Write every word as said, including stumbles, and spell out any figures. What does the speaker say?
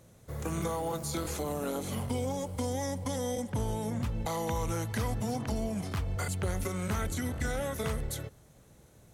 From now on till forever. Boom, boom, boom, boom. I wanna go boom, boom. Let's spend the night together.